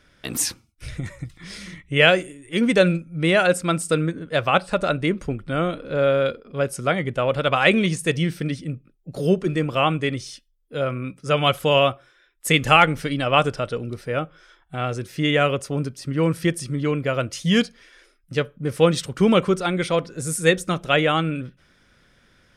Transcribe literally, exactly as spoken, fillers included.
Eins. Ja, irgendwie dann mehr, als man es dann erwartet hatte an dem Punkt, ne? Äh, weil es so lange gedauert hat. Aber eigentlich ist der Deal, finde ich, in, grob in dem Rahmen, den ich, ähm, sagen wir mal, vor zehn Tagen für ihn erwartet hatte, ungefähr. Äh, sind vier Jahre, zweiundsiebzig Millionen, vierzig Millionen garantiert. Ich habe mir vorhin die Struktur mal kurz angeschaut. Es ist selbst nach drei Jahren